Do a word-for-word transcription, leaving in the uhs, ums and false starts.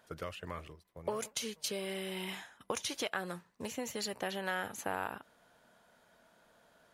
za ďalšie manželstvo. Ne? Určite, určite áno. Myslím si, že tá žena sa